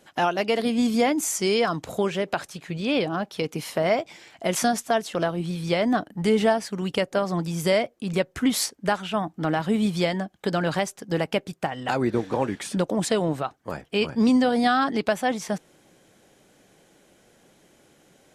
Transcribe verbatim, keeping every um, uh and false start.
Alors la Galerie Vivienne, c'est un projet particulier hein, qui a été fait. Elle s'installe sur la rue Vivienne. Déjà sous Louis quatorze, on disait il y a plus d'argent dans la rue Vivienne que dans le reste de la capitale. Ah oui, donc grand luxe. Donc on sait où on va. Ouais, Et ouais. mine de rien, les passages, ils s'installent